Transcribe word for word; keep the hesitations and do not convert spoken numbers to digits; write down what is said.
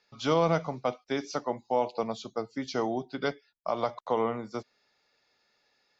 Maggiore compattezza comporta una superficie utile alla colonizzazione.